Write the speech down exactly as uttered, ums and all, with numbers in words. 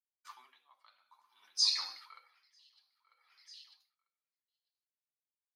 Frühling auf einer Kompilation veröffentlicht.